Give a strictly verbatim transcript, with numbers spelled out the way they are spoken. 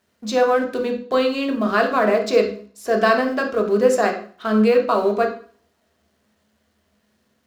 जेवण तुमी पैंगीण महालवाड्याचेर सदानंद प्रभुदेसाय हांगेर पावोवपाचें